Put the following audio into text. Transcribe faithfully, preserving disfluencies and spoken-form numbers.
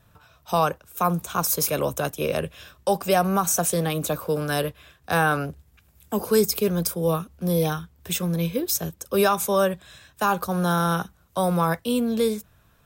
har fantastiska låtar att ge er. Och vi har massa fina interaktioner. Um, och skitkul med två nya personer i huset. Och jag får välkomna Omar in lite.